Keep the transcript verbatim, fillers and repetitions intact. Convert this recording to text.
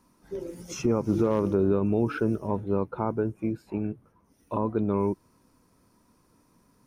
She observed the motion of the carbon-fixing organoids.